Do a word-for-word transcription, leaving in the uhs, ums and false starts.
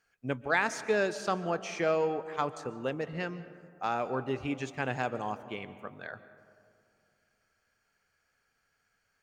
Nebraska somewhat show how to limit him, uh, or did he just kind of have an off game from there?